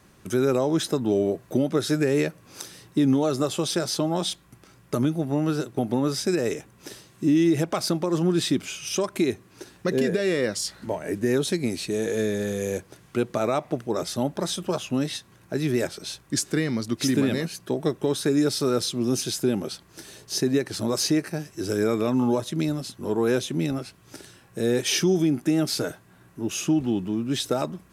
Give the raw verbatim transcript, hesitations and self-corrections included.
Federal, o estadual compra essa ideia e nós, na associação, nós também compramos, compramos essa ideia e repassamos para os municípios. Só que... Mas que é, ideia é essa? Bom, a ideia é o seguinte, é, é preparar a população para situações adversas. Extremas do clima, extremas. Né? Então, qual seria essas, essas mudanças extremas? Seria a questão da seca, exagerada lá no norte de Minas, noroeste de Minas, é, chuva intensa no sul do, do, do estado,